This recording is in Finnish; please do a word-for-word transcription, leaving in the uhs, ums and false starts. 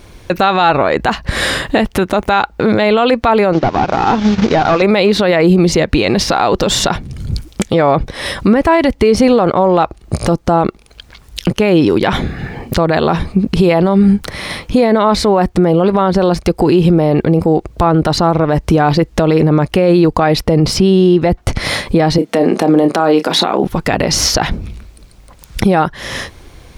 tavaroita. Että tota, meillä oli paljon tavaraa ja olimme isoja ihmisiä pienessä autossa. Joo. Me taidettiin silloin olla tota, keijuja. Todella hieno, hieno asu, että meillä oli vaan sellaiset joku ihmeen niin kuin pantasarvet ja sitten oli nämä keijukaisten siivet ja sitten tämmöinen taikasauva kädessä. Ja